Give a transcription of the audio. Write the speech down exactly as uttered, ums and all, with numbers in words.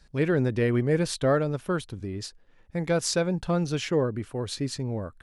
Later in the day we made a start on the first of these and got seven tons ashore before ceasing work.